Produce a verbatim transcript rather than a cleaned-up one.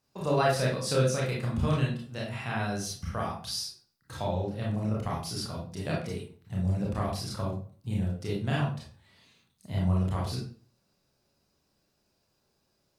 the life cycle. So it's like a component that has props called, and one of the props is called did update, and one of the props is called, you know, did mount, and one of the props is